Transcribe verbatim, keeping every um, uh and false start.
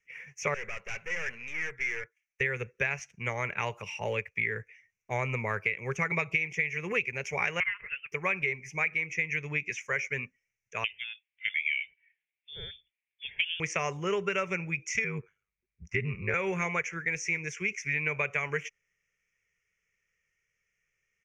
Sorry about that. They are near beer. They are the best non-alcoholic beer on the market. And we're talking about Game Changer of the Week. And that's why I left the run game, because my Game Changer of the Week is Freshman Dog. We saw a little bit of in week two. Didn't know how much we were going to see him this week, because we didn't know about Dom Richardson.